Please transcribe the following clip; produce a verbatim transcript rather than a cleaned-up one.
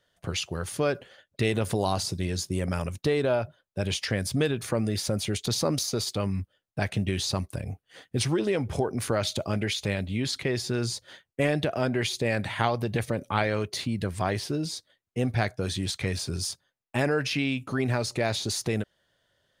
per square foot. Data velocity is the amount of data that is transmitted from these sensors to some system that can do something. It's really important for us to understand use cases and to understand how the different IoT devices impact those use cases. Energy, greenhouse gas sustainability,